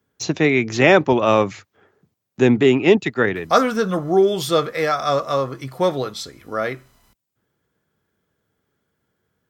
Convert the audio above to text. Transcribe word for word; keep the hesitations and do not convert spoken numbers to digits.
specific example of them being integrated. Other than the rules of, uh, of equivalency, right?